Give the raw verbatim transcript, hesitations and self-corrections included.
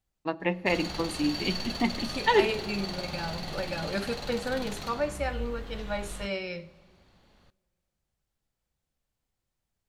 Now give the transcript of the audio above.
Ela prefere, inclusive. Aí, legal, legal. Eu fico pensando nisso. Qual vai ser a língua que ele vai ser